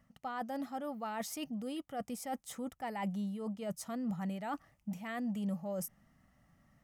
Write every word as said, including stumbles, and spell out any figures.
उत्पादनहरू वार्षिक दुई प्रतिशत छुटका लागि योग्य छन् भनेर ध्यान दिनुहोस्।